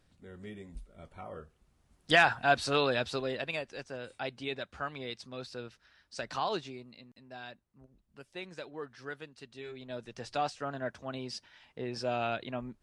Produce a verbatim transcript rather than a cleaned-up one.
they're meeting uh, power. Yeah, absolutely, absolutely. I think it's, it's an idea that permeates most of psychology in, in, in that the things that we're driven to do, you know, the testosterone in our twenties is, uh, you know,